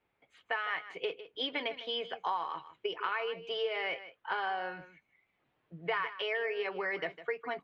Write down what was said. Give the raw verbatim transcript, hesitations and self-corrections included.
that it, even if he's off, the idea of that area where the frequency